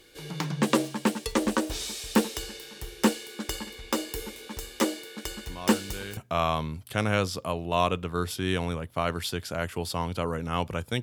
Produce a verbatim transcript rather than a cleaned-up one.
Um, kind of has a lot of diversity, only like five or six actual songs out right now, but I think